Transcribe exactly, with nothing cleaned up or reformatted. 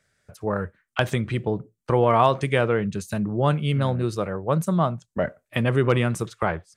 That's where I think people throw it all together and just send one email newsletter once a month, right? And everybody unsubscribes.